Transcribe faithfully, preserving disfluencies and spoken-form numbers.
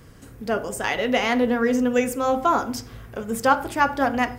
double-sided and in a reasonably small font, of the stop the trap dot net